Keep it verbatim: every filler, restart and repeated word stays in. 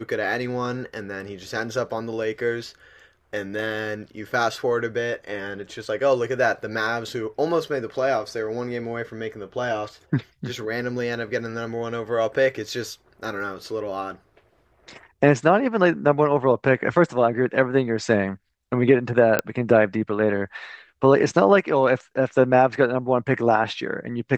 Luka to anyone, and then he just ends up on the Lakers. And then you fast forward a bit, and it's just like, oh, look at that. The Mavs, who almost made the playoffs, they were one game away from making the playoffs, just randomly end up getting the number one overall pick. It's just, I don't know, it's a little odd. And it's not even like number one overall pick. First of all, I agree with everything you're saying. When we get into that, we can dive deeper later. But like, it's not like, oh, if, if the Mavs got the number one pick last year, and you pick